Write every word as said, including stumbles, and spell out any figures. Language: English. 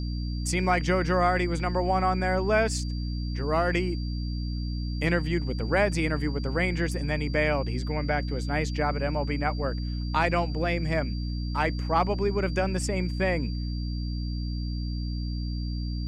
It seemed like Joe Girardi was number one on their list. Girardi interviewed with the Reds, he interviewed with the Rangers, and then he bailed. He's going back to his nice job at M L B Network. I don't blame him. I probably would have done the same thing.